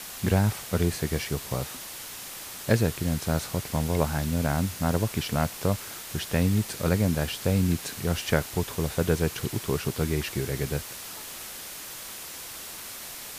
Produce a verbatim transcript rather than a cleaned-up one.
Gráf, a részeges jobbhalf. ezerkilencszázhatvan valahány nyarán már a vak is látta, hogy Steinitz, a legendás Steinitz Jasszák Podhola fedezett utolsó tagja is kiöregedett.